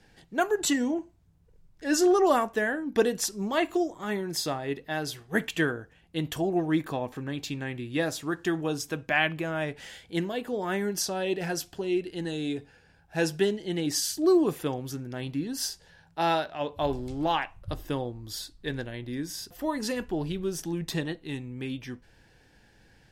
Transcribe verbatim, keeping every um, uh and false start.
Number two is a little out there, but it's Michael Ironside as Richter in Total Recall from nineteen ninety. Yes, Richter was the bad guy, and Michael Ironside has played in a has been in a slew of films in the nineties. Uh, a, a lot of films in the nineties. For example, he was Lieutenant in Major...